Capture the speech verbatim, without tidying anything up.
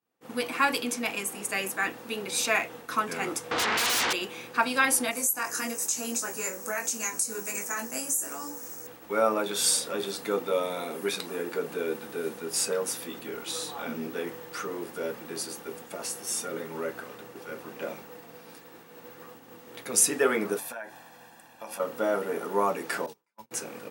with how the internet is these days about being to share content, yeah. have you guys noticed that kind of change, like you're branching out to a bigger fan base at all? Well, I just I just got the recently I got the, the the sales figures, and they prove that this is the fastest selling record we've ever done. Considering the fact of a very radical content